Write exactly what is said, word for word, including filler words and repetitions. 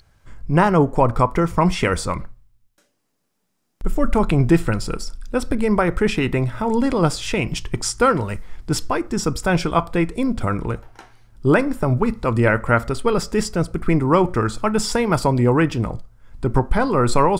Nano quadcopter from Shearson. Before talking differences, let's begin by appreciating how little has changed externally, despite the substantial update internally. Length and width of the aircraft as well as distance between the rotors are the same as on the original. The propellers are also